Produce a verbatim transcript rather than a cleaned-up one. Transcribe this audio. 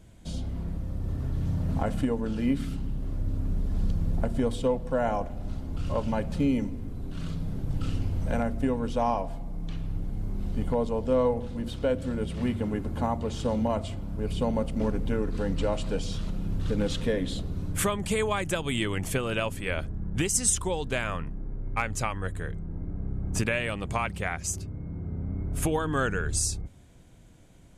I feel relief. I feel so proud of my team, and I feel resolve, because although we've sped through this week and we've accomplished so much, we have so much more to do to bring justice in this case. From K Y W in Philadelphia, this is Scroll Down. I'm Tom Rickert. Today on the podcast, four murders.